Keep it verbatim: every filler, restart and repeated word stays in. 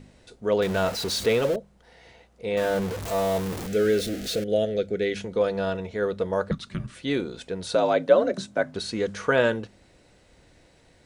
really not sustainable. And um, there is some long liquidation going on in here with the markets confused. And so I don't expect to see a trend